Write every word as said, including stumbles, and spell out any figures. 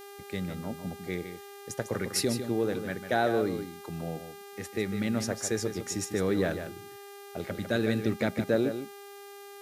pequeño, ¿no? Como que esta corrección que hubo del mercado y como este menos acceso que existe hoy al, al capital de Venture Capital,